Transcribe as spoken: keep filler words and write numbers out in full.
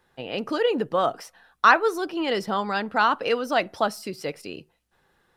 including the books. I was looking at his home run prop. It was like plus two sixty.